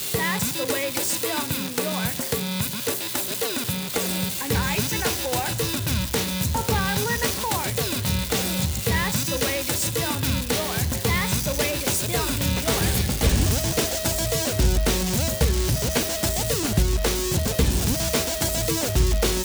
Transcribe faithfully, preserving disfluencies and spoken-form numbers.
That's the way to spell New York. A knife and a fork, a bottle and a cork. That's the way to spell New York. That's the way to spell New York.